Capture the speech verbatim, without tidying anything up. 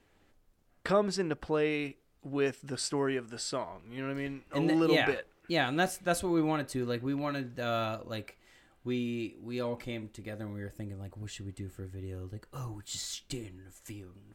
comes into play with the story of the song. You know what I mean? A the, little yeah. bit. Yeah, and that's that's what we wanted to. Like, we wanted, uh, like, we we all came together and we were thinking, like, what should we do for a video? Like, oh, just stand in the field and